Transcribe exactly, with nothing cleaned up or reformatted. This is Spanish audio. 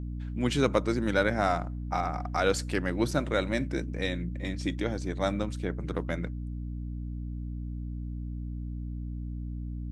muchos zapatos similares a, a, a los que me gustan realmente en, en sitios así randoms que de pronto lo venden.